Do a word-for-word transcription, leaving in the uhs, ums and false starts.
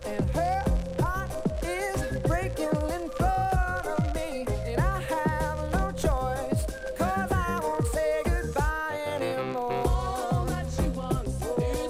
And her heart is breaking in front of me, and I have no choice, 'cause I won't say goodbye anymore. All that she wants is